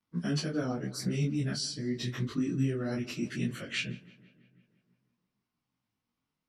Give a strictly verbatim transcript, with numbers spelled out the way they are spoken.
Antibiotics may be necessary to completely eradicate the infection.